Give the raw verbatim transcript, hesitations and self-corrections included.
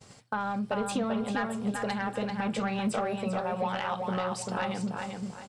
Um, but it's healing, um, and that's, it's going to happen. My drains are everything that I want out the most. I am, I am